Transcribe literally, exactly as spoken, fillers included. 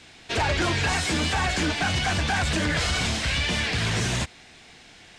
Gotta go faster, faster, faster, faster, faster.